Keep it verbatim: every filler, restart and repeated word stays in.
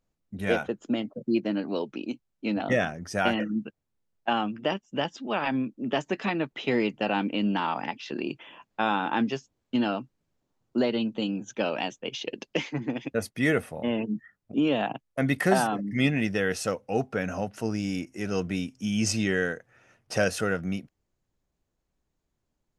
Yeah. If it's meant to be, then it will be, you know? Yeah, exactly. And um, that's, that's what I'm, that's the kind of period that I'm in now, actually. Uh, I'm just, you know, letting things go as they should. That's beautiful. And, yeah. And because um, the community there is so open, hopefully it'll be easier to sort of meet